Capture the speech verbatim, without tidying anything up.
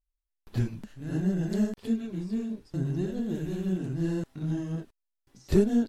Dun, dun, dun, dun, dun, dun, dun, dun, dun, dun, dun, dun, dun,